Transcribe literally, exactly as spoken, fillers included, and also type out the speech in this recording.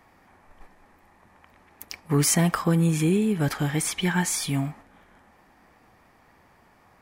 Vous synchronisez votre respiration